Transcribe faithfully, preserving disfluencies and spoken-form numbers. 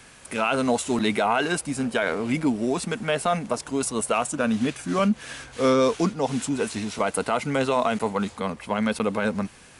gerade noch so legal ist. Die sind ja rigoros mit Messern. Was Größeres darfst du da nicht mitführen. Äh, und noch ein zusätzliches Schweizer Taschenmesser. Einfach weil ich gar zwei Messer dabei habe. Man